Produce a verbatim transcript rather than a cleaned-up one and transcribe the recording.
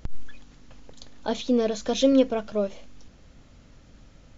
афина расскажи мне про кровь